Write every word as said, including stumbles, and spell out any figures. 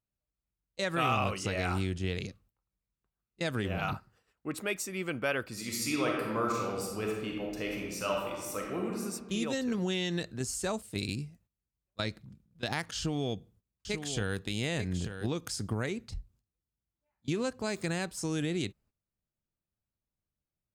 Everyone oh, looks yeah. like a huge idiot. Everyone. Yeah. Which makes it even better because you see like commercials with people taking selfies. It's like, well, who does this appeal Even to? when the selfie, like the actual picture at the end picture. looks great, you look like an absolute idiot.